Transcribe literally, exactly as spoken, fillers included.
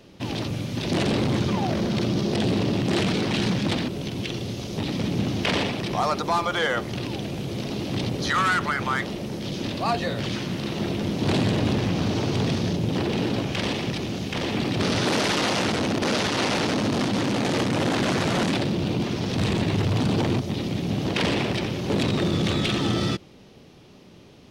Pilot to Bombardier. It's your airplane, Mike. Roger.